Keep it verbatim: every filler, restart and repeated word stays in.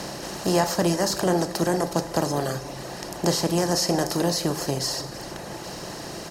Hi ha ferides que la natura no pot perdonar. Deixaria de ser natura si ho fes.